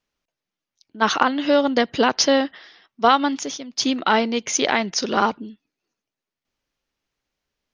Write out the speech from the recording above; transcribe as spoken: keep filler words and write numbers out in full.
Nach Anhören der Platte war man sich im Team einig, sie einzuladen.